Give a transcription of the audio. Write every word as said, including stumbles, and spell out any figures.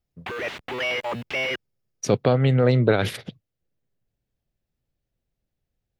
Só pra me lembrar.